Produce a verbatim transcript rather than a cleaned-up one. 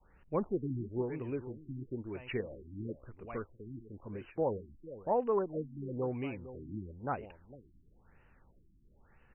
Once within his room, the lizard sank into a chair and wiped the perspiration from his forehead, although it was by no means a real night.